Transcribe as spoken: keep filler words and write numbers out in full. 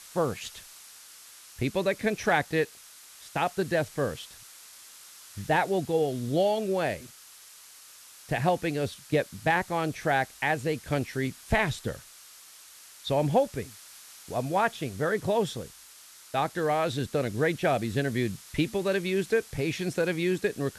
first. People that contract it, stop the death first. That will go a long way to helping us get back on track as a country faster. So I'm hoping, I'm watching very closely. Doctor Oz has done a great job. He's interviewed people that have used it, patients that have used it, and